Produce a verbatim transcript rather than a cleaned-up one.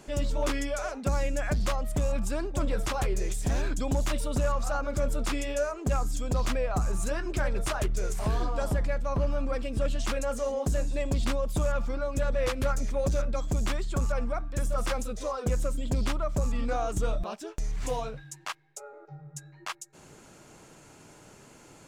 Ich, wo hier deine Advanced Skills sind und jetzt teil ich's. Du musst dich so sehr aufs Atmen konzentrieren, dass für noch mehr Sinn keine Zeit ist. Das erklärt, warum im Ranking solche Spinner so hoch sind, nämlich nur zur Erfüllung der Behindertenquote. Doch für dich und dein Rap ist das Ganze toll, jetzt hast nicht nur du davon die Nase, warte, voll.